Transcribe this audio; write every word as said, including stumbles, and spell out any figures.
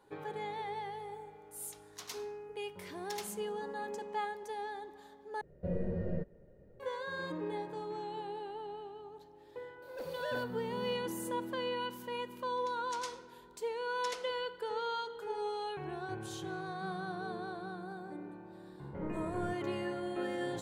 But it's because you will not abandon my the netherworld, nor will you suffer your faithful one to undergo corruption. Lord, you will